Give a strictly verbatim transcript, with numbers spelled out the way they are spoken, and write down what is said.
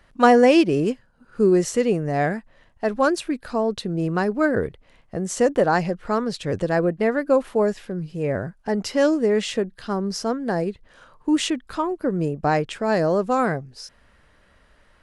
My lady, who is sitting there, at once recalled to me my word, and said that I had promised her that I would never go forth from here until there should come some knight who should conquer me by trial of arms.